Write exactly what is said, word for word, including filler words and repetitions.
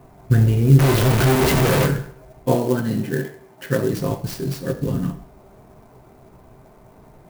When the angels all go together, all uninjured, Charlie's offices are blown up.